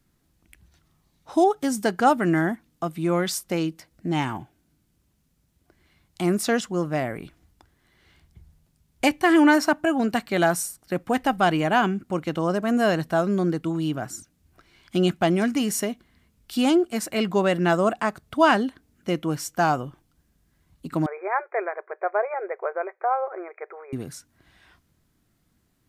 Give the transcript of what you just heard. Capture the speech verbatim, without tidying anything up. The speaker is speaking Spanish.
Who is the governor of your state now? Answers will vary. Esta es una de esas preguntas que las respuestas variarán porque todo depende del estado en donde tú vivas. En español dice, ¿quién es el gobernador actual de tu estado? Y como dije antes, las respuestas varían de acuerdo al estado en el que tú vives.